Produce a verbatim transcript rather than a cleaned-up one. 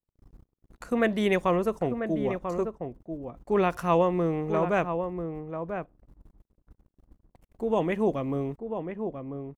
คือมันดีในความรู้สึกของกูในความรู้สึกของกูอ่ะกูรักเขาอ่ะมึงแล้วแบบเขาอ่ะมึงแล้วแบบกูบอกไม่ถูกอ่ะมึงกูบอกไม่ถูกอ่ะมึง